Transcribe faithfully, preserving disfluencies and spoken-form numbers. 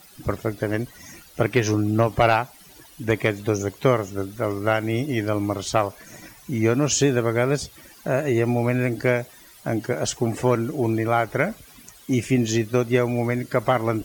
perfectament, perquè és un no parar d'aquests dos actors, del Dani i del Marçal. I jo no sé, de vegades eh, hi ha moments en què, en què es confon un i l'altre, i fins i tot hi ha un moment que parlen